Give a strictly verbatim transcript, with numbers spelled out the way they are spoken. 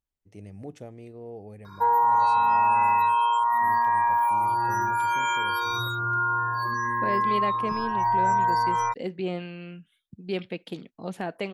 ¿Tienes muchos amigos o eres más, más reservada? ¿Te gusta compartir con mucha gente o con poquita gente? Pues mira que mi núcleo de amigos sí es, es bien, bien pequeño. O sea, tengo